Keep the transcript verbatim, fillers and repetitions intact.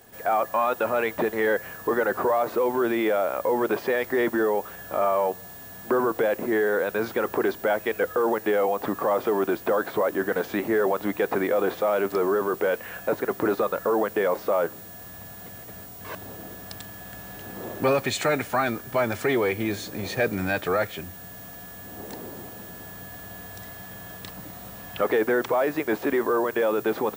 Out on the Huntington here. We're going to cross over the uh, over the San Gabriel uh, riverbed here, and this is going to put us back into Irwindale once we cross over this dark spot you're going to see here. Once we get to the other side of the riverbed, that's going to put us on the Irwindale side. Well, if he's trying to find find the freeway, he's he's heading in that direction. Okay, they're advising the city of Irwindale that this one's